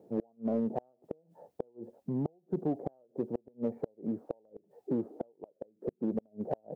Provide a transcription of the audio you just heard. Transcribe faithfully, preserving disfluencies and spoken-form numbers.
one main character. There was multiple characters within the show that you followed who felt like they could be the main character.